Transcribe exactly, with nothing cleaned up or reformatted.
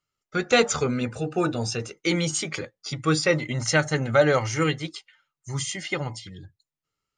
Peut-être mes propos dans cet hémicycle, qui possède une certaine valeur juridique, vous suffiront-ils.